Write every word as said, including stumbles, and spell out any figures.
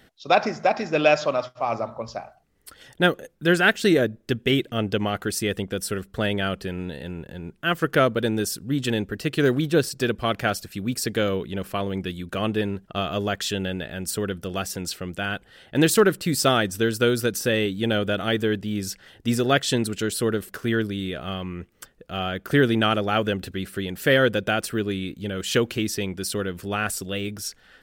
So that is that is the lesson as far as I'm concerned. Now, there's actually a debate on democracy, I think, that's sort of playing out in, in, in Africa, but in this region in particular. We just did a podcast a few weeks ago, you know, following the Ugandan uh, election and, and sort of the lessons from that. And there's sort of two sides. There's those that say, you know, that either these these elections, which are sort of clearly... Um, Uh, clearly not allow them to be free and fair, that that's really, you know, showcasing the sort of last legs